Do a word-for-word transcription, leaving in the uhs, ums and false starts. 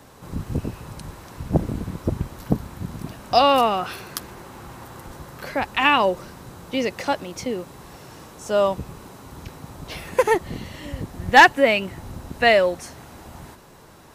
Oh, crap, ow. Jeez, it cut me too. So, that thing failed.